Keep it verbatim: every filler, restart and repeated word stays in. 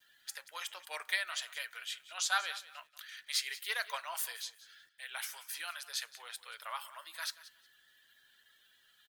este puesto porque no sé qué, pero si no sabes, no, ni siquiera conoces eh, las funciones de ese puesto de trabajo, no digas